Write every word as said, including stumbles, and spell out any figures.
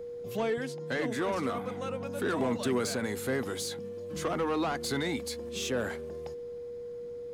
Players? Hey, Giorno. Fear won't do us any favors. Try to relax and eat. Sure.